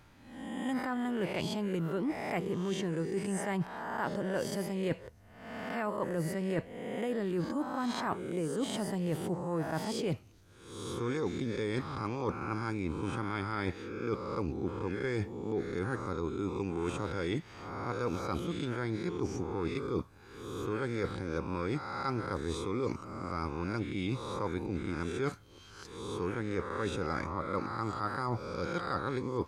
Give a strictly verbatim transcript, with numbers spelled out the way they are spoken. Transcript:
nâng cao năng lực cạnh tranh bền vững, cải thiện môi trường đầu tư kinh doanh, tạo thuận lợi cho doanh nghiệp. Theo cộng đồng doanh nghiệp, đây là liều thuốc quan trọng để giúp cho doanh nghiệp phục hồi và phát triển. Số liệu kinh tế tháng một năm hai nghìn không trăm hai mươi hai được Tổng cục Thống kê, Bộ Kế hoạch và Đầu tư công bố cho thấy hoạt động sản xuất kinh doanh tiếp tục phục hồi tích cực. Số doanh nghiệp thành lập mới tăng cả về số lượng và vốn đăng ký so với cùng kỳ năm trước. Số doanh nghiệp quay trở lại hoạt động tăng khá cao ở tất cả các lĩnh vực